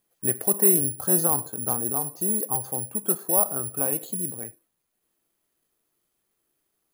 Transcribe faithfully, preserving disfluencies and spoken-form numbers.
Les protéines présentes dans les lentilles en font toutefois un plat équilibré.